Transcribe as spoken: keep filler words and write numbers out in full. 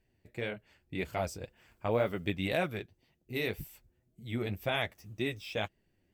However, b'di'evid, if you in fact did shech